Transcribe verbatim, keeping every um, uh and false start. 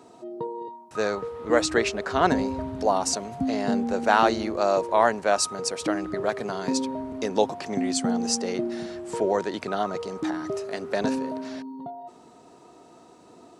The restoration economy blossom, and the value of our investments are starting to be recognized in local communities around the state for the economic impact and benefit.